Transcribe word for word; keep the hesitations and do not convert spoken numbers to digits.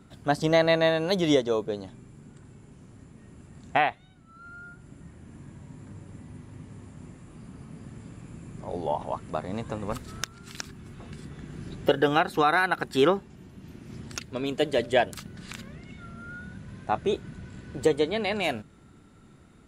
Masih nenek-nenek aja dia jawabannya. Eh. Allahu Akbar, ini teman-teman. Terdengar suara anak kecil meminta jajan. Tapi jajannya nenen.